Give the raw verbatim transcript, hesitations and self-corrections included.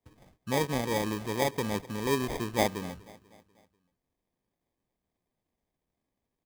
можна реалізувати найсміливіші задуми.